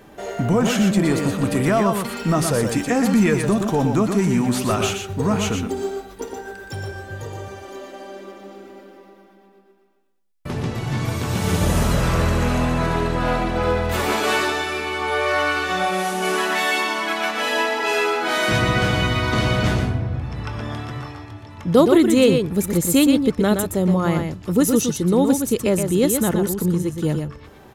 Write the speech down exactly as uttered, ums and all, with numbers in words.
Больше интересных материалов на сайте эс би эс точка ком точка эй ю слэш Russian. Добрый день! Воскресенье, пятнадцатое мая. Вы слушаете новости эс би эс на русском языке.